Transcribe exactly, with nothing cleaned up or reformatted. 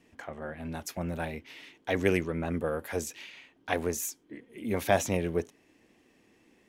cover. And that's one that I, I really remember because I was, you know, fascinated with